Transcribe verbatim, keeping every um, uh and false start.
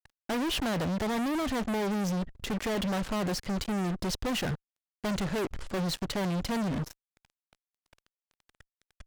I wish, madam, that I may not have more reason to dread my father's continued displeasure, than to hope for his returning tenderness.